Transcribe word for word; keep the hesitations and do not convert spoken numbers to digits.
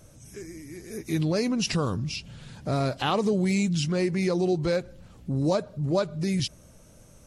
in layman's terms, uh, out of the weeds maybe a little bit, what what these